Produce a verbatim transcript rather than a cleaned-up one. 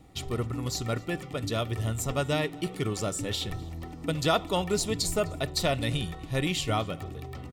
ਪੁਰਬ ਨੂੰ ਸਮਰਪਿਤ ਪੰਜਾਬ ਵਿਧਾਨ ਸਭਾ ਦਾ ਇੱਕ ਰੋਜ਼ਾ ਸੈਸ਼ਨ। ਪੰਜਾਬ ਕਾਂਗਰਸ ਵਿੱਚ ਸਭ ਅੱਛਾ ਨਹੀਂ, ਹਰੀਸ਼ ਰਾਵਤ।